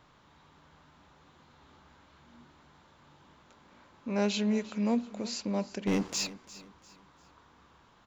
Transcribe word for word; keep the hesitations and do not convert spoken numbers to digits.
нажми кнопку смотреть